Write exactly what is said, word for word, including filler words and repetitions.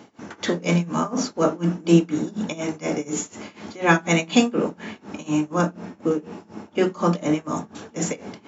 two animals, what would they be? And that is giraffe and a kangaroo. And what would you call the animal? That's it.